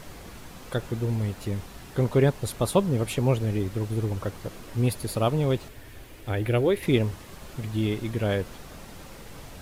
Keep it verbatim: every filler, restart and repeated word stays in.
Как вы думаете, конкурентоспособны? Вообще можно ли друг с другом как-то вместе сравнивать а, игровой фильм, где играют